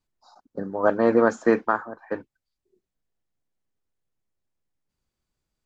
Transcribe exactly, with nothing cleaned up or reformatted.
المغنية دي مثلت مع أحمد حلمي.